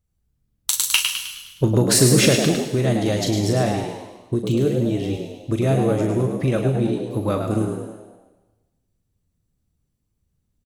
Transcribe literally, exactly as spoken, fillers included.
Obubokisi bushatu bw'erangi ya kinzaari butiire orunyiriri buri aha rubaju rw'obupiira bubiri obwa bururu.